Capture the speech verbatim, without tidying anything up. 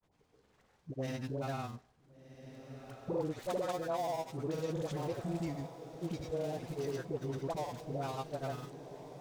And um, well, we started off with a little bit of new people here to talk about uh,